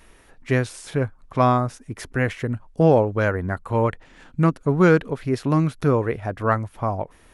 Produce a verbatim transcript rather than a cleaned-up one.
Gesture, class, expression, all were in accord. Not a word of his long story had rung foul.